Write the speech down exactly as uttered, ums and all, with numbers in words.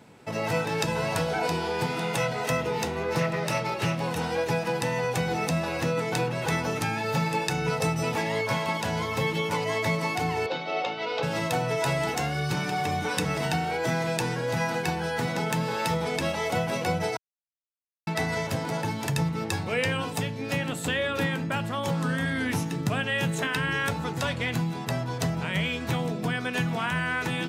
I ain't no women and wine